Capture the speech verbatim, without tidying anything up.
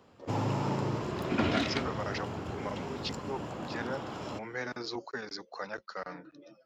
ndetse babasha kuguma mu kigo kugera mu mpera z'ukwezi kwa nyakanga